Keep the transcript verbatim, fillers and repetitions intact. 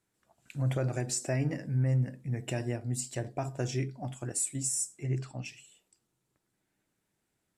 Antoine Rebstein mène une carrière musicale partagée entre la Suisse et l'étranger.